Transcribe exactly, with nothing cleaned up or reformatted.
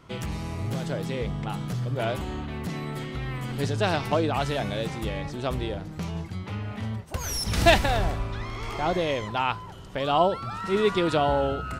咁啊出嚟先嗱，咁樣其實真係可以打死人嘅呢支嘢，小心啲啊！搞掂嗱，肥佬呢啲叫做